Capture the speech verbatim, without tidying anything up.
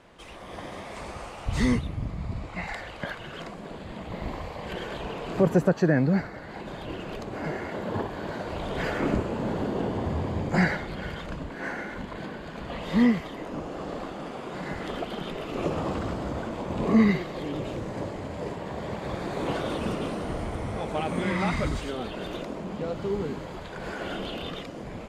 Forse sta cedendo, eh? Oh, fa una tua in acqua allucinante.